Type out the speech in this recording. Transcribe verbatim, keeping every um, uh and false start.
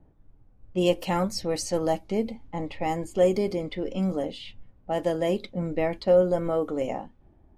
The accounts were selected and translated into English by the late Umberto Lamoglia.